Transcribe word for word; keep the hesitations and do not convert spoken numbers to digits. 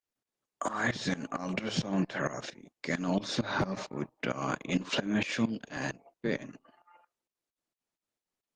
Eyes and ultrasound therapy can also help with uh, inflammation and pain.